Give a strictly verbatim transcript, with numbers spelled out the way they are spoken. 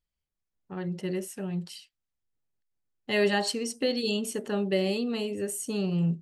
Olha, interessante. É, eu já tive experiência também, mas assim.